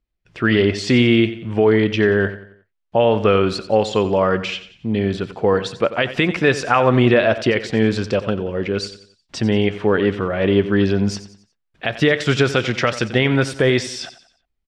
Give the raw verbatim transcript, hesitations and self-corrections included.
three A C, Voyager, all of those also large news, of course. But I think this Alameda F T X news is definitely the largest to me for a variety of reasons. F T X was just such a trusted name in the space.